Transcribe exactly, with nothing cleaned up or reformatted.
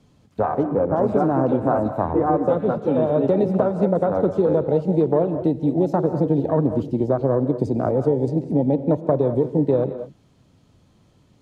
Drei Beine einfach. Ja, darf ich, äh, Dennis, darf ich Sie mal ganz kurz hier unterbrechen? Wir wollen, die, die Ursache ist natürlich auch eine wichtige Sache. Warum gibt es in Also wir sind im Moment noch bei der Wirkung der